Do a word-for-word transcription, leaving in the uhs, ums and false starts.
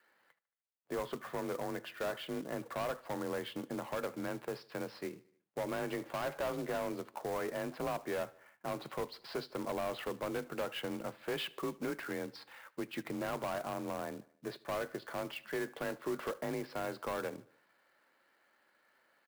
They also perform their own extraction and product formulation in the heart of Memphis, Tennessee. While managing five thousand gallons of koi and tilapia, Ounce of Hope's system allows for abundant production of fish poop nutrients, which you can now buy online. This product is concentrated plant food for any size garden.